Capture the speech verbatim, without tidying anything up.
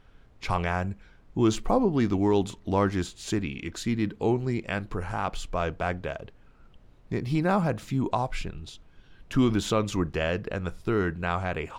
Chang'an, who was probably the world's largest city, exceeded only and perhaps by Baghdad. Yet he now had few options. Two of his sons were dead, and the third now had a